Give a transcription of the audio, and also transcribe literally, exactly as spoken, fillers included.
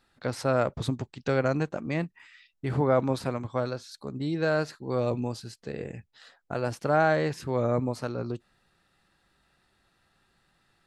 casa pues un poquito grande también y jugamos a lo mejor a las escondidas, jugábamos este a las traes, jugábamos a las